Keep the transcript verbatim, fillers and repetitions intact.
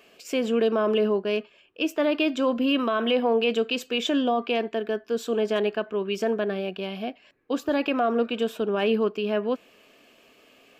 से जुड़े मामले हो गए, इस तरह के जो भी मामले होंगे जो कि स्पेशल लॉ के अंतर्गत सुने जाने का प्रोविज़न बनाया गया है, उस तरह के मामलों की जो सुनवाई होती है वो